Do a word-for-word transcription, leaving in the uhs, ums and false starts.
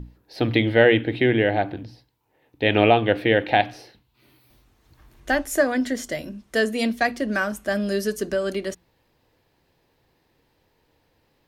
something very peculiar happens. They no longer fear cats. That's so interesting. Does the infected mouse then lose its ability to...